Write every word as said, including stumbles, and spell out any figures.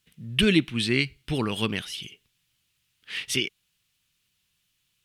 de l'épouser pour le remercier. C'est